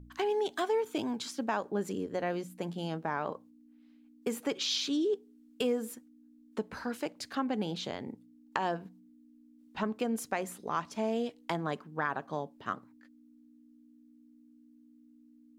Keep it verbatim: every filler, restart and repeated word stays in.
I mean, the other thing just about Lizzie that I was thinking about is that she is the perfect combination of pumpkin spice latte and like radical punk.